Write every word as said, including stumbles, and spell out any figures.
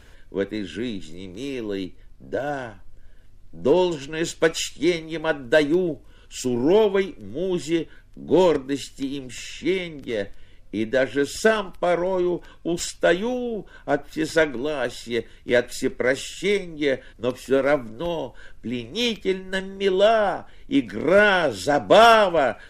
в этой жизни милой, да, должное с почтением отдаю суровой музе гордости и мщенья, и даже сам порою устаю от всесогласия и от всепрощения, но все равно пленительно мила игра, забава,